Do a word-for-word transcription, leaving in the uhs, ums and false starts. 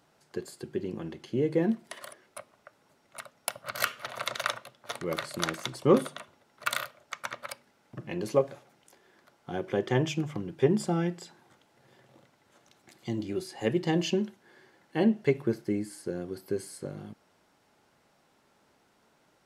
That's the bidding on the key again. Works nice and smooth. And is locked up. I apply tension from the pin sides and use heavy tension and pick with these uh, with this uh,